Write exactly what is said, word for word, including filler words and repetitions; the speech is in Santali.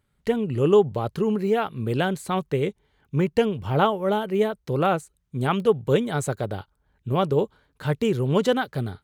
ᱢᱤᱫᱴᱟᱝ ᱞᱚᱞᱚ ᱵᱟᱛᱷᱨᱩᱢ ᱨᱮᱭᱟᱜ ᱢᱮᱞᱟᱱ ᱥᱟᱶᱛᱮ ᱢᱤᱫᱴᱟᱝ ᱵᱷᱟᱲᱟ ᱚᱲᱟᱜ ᱨᱮᱭᱟᱜ ᱛᱚᱞᱟᱥ ᱧᱟᱢ ᱫᱚ ᱵᱟᱹᱧ ᱟᱸᱥ ᱟᱠᱟᱫᱟ ᱼᱱᱚᱶᱟ ᱫᱚ ᱠᱷᱟᱹᱴᱤ ᱨᱚᱢᱚᱡᱟᱱᱟᱜ ᱠᱟᱱᱟ !